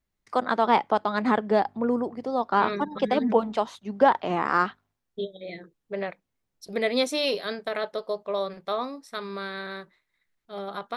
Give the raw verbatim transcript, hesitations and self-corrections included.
Diskon atau kayak potongan harga melulu gitu loh Kak. Kan kita Hmm. boncos juga ya. Iya, iya, benar. Sebenarnya sih antara toko kelontong sama eh, apa